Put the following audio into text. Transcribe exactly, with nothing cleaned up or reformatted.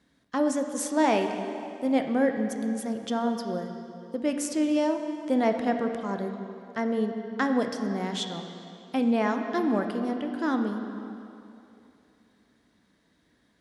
I was at the Slade, then at Merton's in Saint John's Wood, the big studio, then I pepper potted. I mean, I went to the National, and now I'm working under Kami.